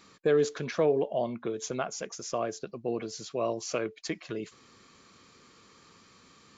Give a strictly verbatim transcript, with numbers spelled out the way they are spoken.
There is control on goods, and that's exercised at the borders as well. So particularly